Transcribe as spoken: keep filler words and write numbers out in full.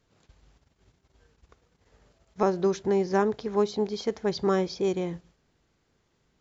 воздушные замки восемьдесят восьмая серия